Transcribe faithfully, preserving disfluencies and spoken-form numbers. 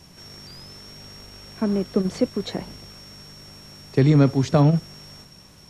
हमने तुमसे पूछा है। चलिए मैं पूछता हूँ,